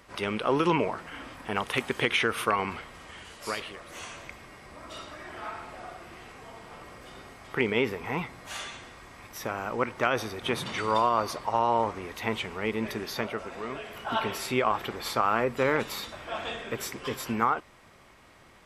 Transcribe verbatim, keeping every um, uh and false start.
dimmed a little more, and I'll take the picture from right here. Pretty amazing, hey? It's, uh, what it does is it just draws all the attention right into the center of the room. You can see off to the side there, it's, it's, it's not